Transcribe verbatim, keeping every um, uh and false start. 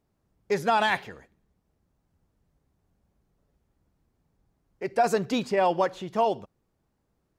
is not accurate. It doesn't detail what she told them.